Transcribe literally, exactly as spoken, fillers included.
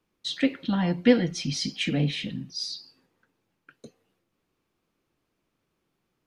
Strict liability situations.